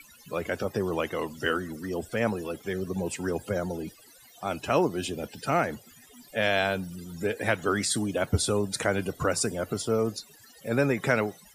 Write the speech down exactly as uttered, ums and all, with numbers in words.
Like, I thought they were like a very real family. Like, they were the most real family on television at the time. And they had very sweet episodes, kind of depressing episodes. And then they kind of